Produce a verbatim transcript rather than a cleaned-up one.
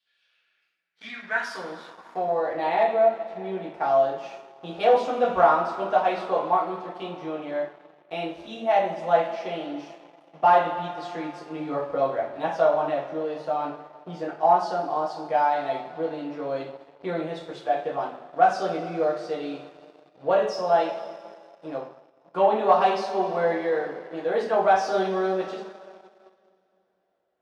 He wrestles for Niagara Community College. He hails from the Bronx, went to high school at Martin Luther King Junior, and he had his life changed by the Beat the Streets New York program. And that's why I wanted to have Julius on. He's an awesome, awesome guy, and I really enjoyed hearing his perspective on wrestling in New York City, what it's like, you know, going to a high school where you're, you know, there is no wrestling room. It's just